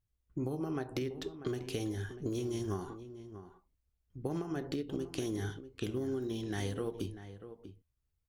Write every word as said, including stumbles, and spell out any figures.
Boma madit me Kenya nyinge ng'o? Boma madit me Kenya kilwongo ni Nairobi.